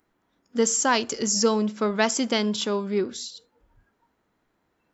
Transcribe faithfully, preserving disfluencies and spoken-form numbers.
The site is zoned for residential use.